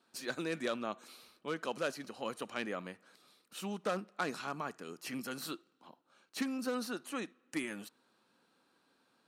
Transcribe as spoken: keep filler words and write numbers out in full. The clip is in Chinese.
是安尼念啦，我也搞不太清楚，后来就拍念的。苏丹艾哈迈德清真寺，好，清真寺最典